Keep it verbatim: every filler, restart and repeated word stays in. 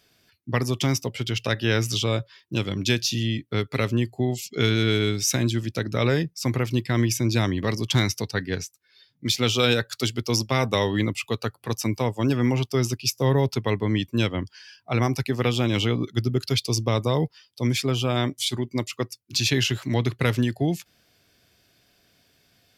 Bardzo często przecież tak jest, że nie wiem, dzieci prawników, yy, sędziów i tak dalej są prawnikami i sędziami. Bardzo często tak jest. Myślę, że jak ktoś by to zbadał i na przykład tak procentowo, nie wiem, może to jest jakiś stereotyp albo mit, nie wiem, ale mam takie wrażenie, że gdyby ktoś to zbadał, to myślę, że wśród na przykład dzisiejszych młodych prawników